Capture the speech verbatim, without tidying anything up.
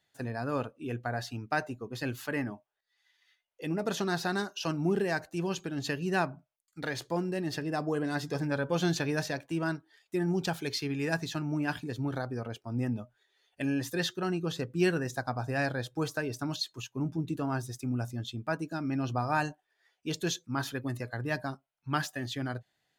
acelerador y el parasimpático, que es el freno, en una persona sana son muy reactivos, pero enseguida responden, enseguida vuelven a la situación de reposo, enseguida se activan, tienen mucha flexibilidad y son muy ágiles, muy rápidos respondiendo. En el estrés crónico se pierde esta capacidad de respuesta y estamos pues, con un puntito más de estimulación simpática, menos vagal, y esto es más frecuencia cardíaca, más tensión arterial,